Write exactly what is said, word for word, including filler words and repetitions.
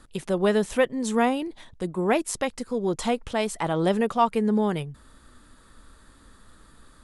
If the weather threatens rain, the great spectacle will take place at eleven o'clock in the morning.